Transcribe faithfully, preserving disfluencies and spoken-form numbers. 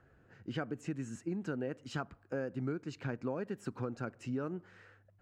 Ich habe jetzt hier dieses Internet, ich habe äh, die Möglichkeit, Leute zu kontaktieren,